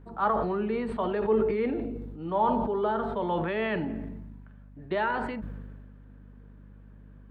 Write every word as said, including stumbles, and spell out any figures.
are only soluble in non-polar solvent. Dash is